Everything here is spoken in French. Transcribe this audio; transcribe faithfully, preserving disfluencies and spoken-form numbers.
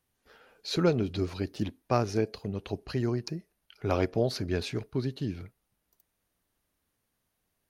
Cela ne devrait-il pas être notre priorité ? La réponse est bien sûr positive.